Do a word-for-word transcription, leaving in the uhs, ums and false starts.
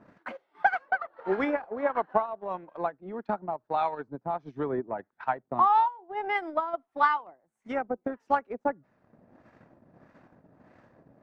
Well, we ha we have a problem. Like you were talking about flowers. Natasha's really like hyped on. All women love flowers. Yeah, but it's like it's like.